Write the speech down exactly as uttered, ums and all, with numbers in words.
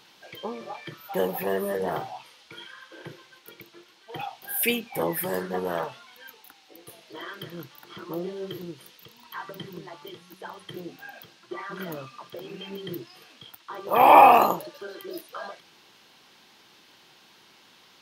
Fitofemina. Fitofemina. Oh!